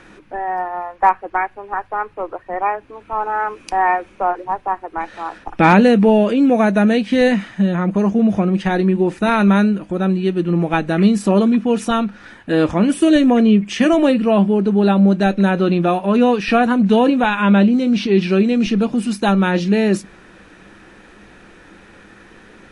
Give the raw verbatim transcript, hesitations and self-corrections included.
در خدمتتون هستم. صبح بخیر عرض میکنم. سوالی هست در خدمتتون هستم. بله، با این مقدمه‌ای که همکار خوبم خانم کریمی گفتن، من خودم دیگه بدون مقدمه این سوالو میپرسم. خانم سلیمانی، چرا ما یک راهبرد بلند مدت نداریم و آیا شاید هم داریم و عملی نمیشه، اجرایی نمیشه، به خصوص در مجلس؟